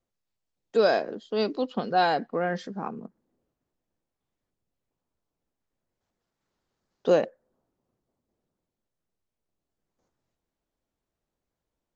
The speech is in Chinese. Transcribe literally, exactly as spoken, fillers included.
对，所以不存在不认识他们。对，